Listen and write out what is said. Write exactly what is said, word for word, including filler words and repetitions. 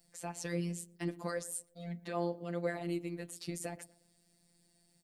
accessories. And of course, you don't want to wear anything that's too sexy.